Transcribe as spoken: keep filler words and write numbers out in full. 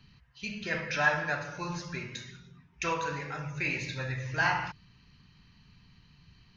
He kept driving at full speed, totally unfazed when they flapped